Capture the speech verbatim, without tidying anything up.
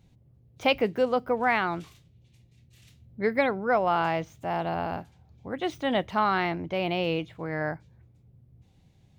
take a good look around, you're going to realize that uh, we're just in a time, day and age, where